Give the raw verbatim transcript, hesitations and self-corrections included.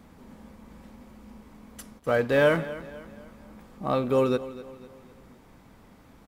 Right there. I'll go to the